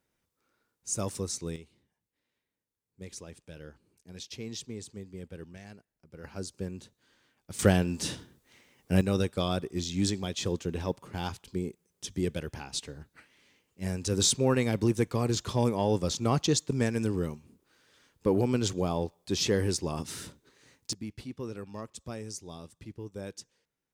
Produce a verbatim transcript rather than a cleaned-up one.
selflessly makes life better. And it's changed me. It's made me a better man, a better husband, a friend. And I know that God is using my children to help craft me to be a better pastor. And uh, this morning, I believe that God is calling all of us, not just the men in the room, but women as well, to share his love, to be people that are marked by his love, people that